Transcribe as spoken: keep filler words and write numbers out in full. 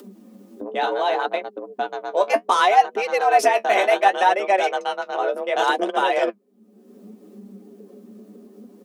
क्या हुआ यहाँ पे? ओके, पायल थी जिन्होंने शायद पहले गद्दारी करी और उसके बाद पायल